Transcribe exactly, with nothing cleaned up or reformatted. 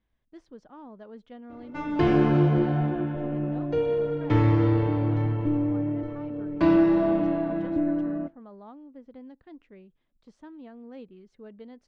This was all that was generally known. Just returned from a long visit in the country to some young ladies who had been at